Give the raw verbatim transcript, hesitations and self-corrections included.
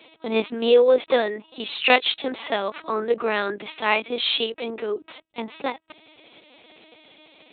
When his meal was done, he stretched himself on the ground beside his sheep and goats, and slept.